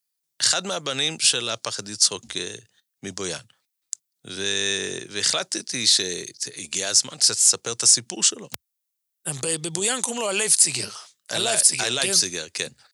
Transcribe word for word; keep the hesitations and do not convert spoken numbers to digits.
אחד מהבנים של הפחד יצחוק מבויאן. והחלטתי שהגיע הזמן קצת לספר את הסיפור שלו. בבויאן קוראים לו הלייפציגר. הלייפציגר, כן.